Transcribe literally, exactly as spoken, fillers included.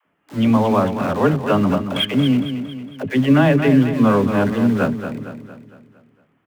Немаловажная роль в данном отношении отведена этой международной организацией.